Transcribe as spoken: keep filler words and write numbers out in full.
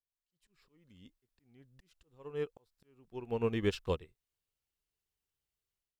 কিছু শৈলী একটি নির্দিষ্ট ধরনের অস্ত্রের উপর মনোনিবেশ করে।